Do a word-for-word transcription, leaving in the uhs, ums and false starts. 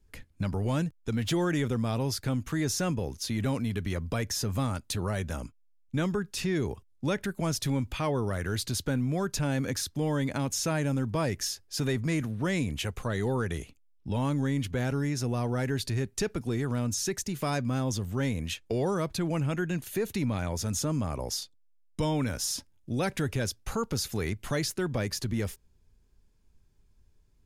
Number one, the majority of their models come pre-assembled, so you don't need to be a bike savant to ride them. Number two, Lectric wants to empower riders to spend more time exploring outside on their bikes, so they've made range a priority. Long-range batteries allow riders to hit typically around sixty-five miles of range, or up to one hundred fifty miles on some models. Bonus, Lectric has purposefully priced their bikes to be a